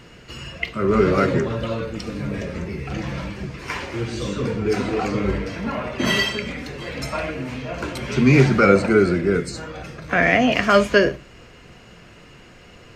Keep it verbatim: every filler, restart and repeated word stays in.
I really like it. To me, it's about as good as it gets. All right. How's the